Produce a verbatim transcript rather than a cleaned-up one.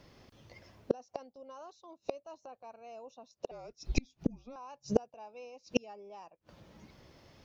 Les cantonades són fetes de carreus estrets disposats de través i al llarg.